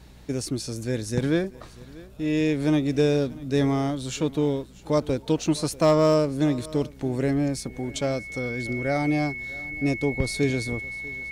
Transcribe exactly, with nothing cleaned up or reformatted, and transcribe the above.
и да сме с две резерви и винаги да, да има, защото когато е точно състава, винаги второто по време се получават изморявания, не е толкова свежест в